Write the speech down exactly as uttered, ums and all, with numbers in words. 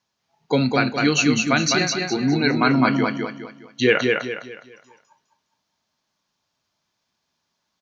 Compartió su infancia con un hermano mayor, Gerard.